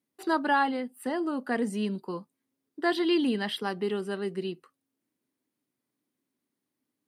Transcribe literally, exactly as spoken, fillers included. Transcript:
набрали целую корзинку. Даже Лили нашла березовый гриб.